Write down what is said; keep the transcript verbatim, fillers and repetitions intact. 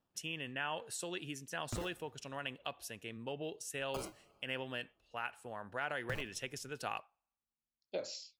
and now solely he's now solely focused on running UpSync, a mobile sales enablement platform. Brad, are you ready to take us to the top? Yes.